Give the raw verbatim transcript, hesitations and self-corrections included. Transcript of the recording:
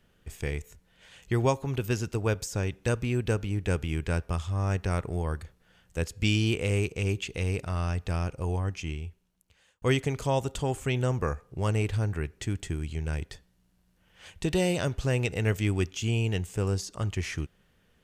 faith. You're welcome to visit the website w w w dot baha'i dot org. That's B A H A I dot O R G. Or you can call the toll-free number one eight hundred two two unite. Today I'm playing an interview with Jean and Phyllis Unterschutt.